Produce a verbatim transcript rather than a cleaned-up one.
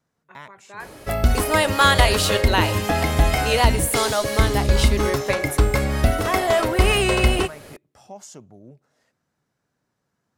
Action. It's not a man that you should lie, neither the son of man that you should repent. Make it possible